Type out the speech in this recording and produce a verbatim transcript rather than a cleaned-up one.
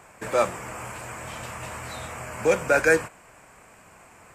Buat bagay